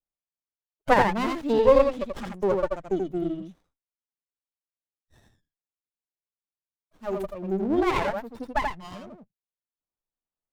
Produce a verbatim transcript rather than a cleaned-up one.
ก่อนหน้านี้ก็ยังคิดทำตัวปกติดีเราจะไปรู้แหละว่าคิดแบบนั้น